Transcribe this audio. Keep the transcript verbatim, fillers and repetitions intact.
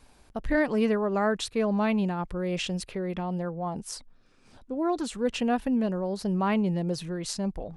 Apparently, there were large-scale mining operations carried on there once. The world is rich enough in minerals, and mining them is very simple.